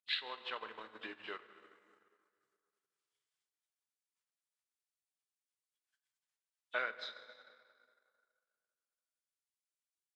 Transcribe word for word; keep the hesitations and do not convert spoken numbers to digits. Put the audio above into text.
Şu anki havalimanı diyebiliyorum. Evet.